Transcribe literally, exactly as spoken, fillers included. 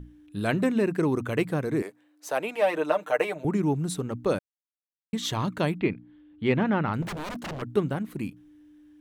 லண்டன்ல இருக்கிற ஒரு கடைக்காரரு சனி ஞாயிறெல்லாம் கடைய மூடிருவோம்னு சொன்னப்ப ஷாக் ஆயிட்டேன், ஏன்னா நான் அந்த வாரத்துல மட்டும் தான் ஃப்ரீ.